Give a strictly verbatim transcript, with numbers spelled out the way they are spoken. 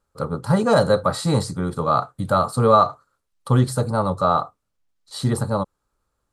だけど大概はやっぱ支援してくれる人がいた。それは取引先なのか、仕入れ先なのか。